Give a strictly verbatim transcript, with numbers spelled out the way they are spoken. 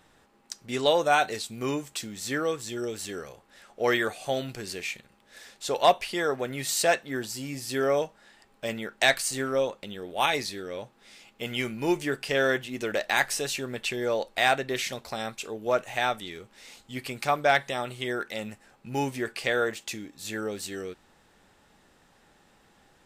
Below that is move to zero, zero, zero, or your home position. So up here, when you set your Z zero and your X zero and your Y zero, and you move your carriage either to access your material, add additional clamps, or what have you, you can come back down here and move your carriage to zero, zero.